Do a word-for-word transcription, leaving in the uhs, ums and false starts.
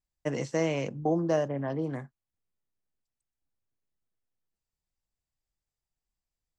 de ese boom de adrenalina.